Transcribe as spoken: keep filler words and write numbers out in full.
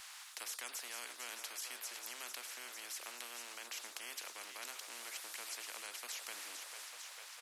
Das ganze Jahr über interessiert sich niemand dafür, wie es anderen Menschen geht, aber an Weihnachten möchten plötzlich alle etwas spenden.